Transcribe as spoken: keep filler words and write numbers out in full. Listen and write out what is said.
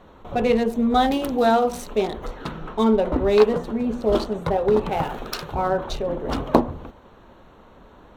but it is money well spent on the greatest resources that we have, our children.